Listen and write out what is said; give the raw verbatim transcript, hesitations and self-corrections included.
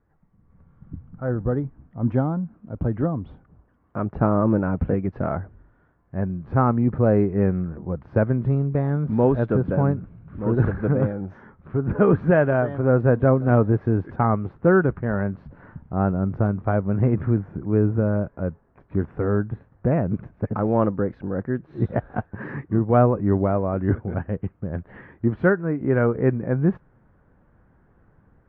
Hi everybody, I'm John, I play drums. I'm Tom and I play guitar. And Tom, you play in, what, seventeen bands Most at of this them. point? Most of the bands. For those that uh, for those that don't know, this is Tom's third appearance on Unsigned five one eight with, with uh, a, your third band. I want to break some records. Yeah, you're well you're well on your way, man. You've certainly, you know, in and this